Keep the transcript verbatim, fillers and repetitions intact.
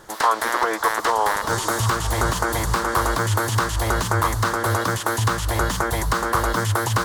Unto the break of the dawn.